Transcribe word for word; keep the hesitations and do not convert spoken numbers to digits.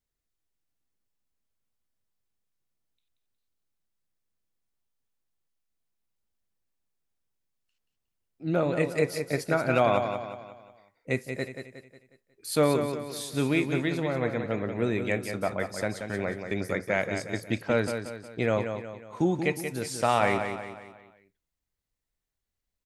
No, it's it's it's not at all. It's it, it, so the we the reason why like I'm, I'm really against about like censoring like things like that is is because you know who gets to decide